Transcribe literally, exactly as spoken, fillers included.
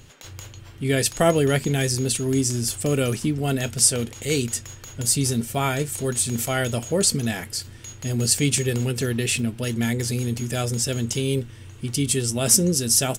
You guys probably recognize Mister Ruiz's photo. He won episode eight of season five, Forged in Fire, the Horseman Axe, and was featured in the winter edition of Blade magazine in two thousand seventeen. He teaches lessons at South